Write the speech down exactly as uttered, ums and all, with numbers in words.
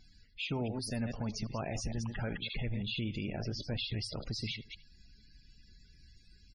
Shaw was then appointed by Essendon coach Kevin Sheedy as a specialist opposition.